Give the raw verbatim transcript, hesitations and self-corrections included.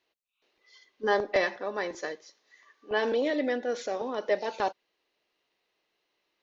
Na, é, é o mindset. Na minha alimentação, até batata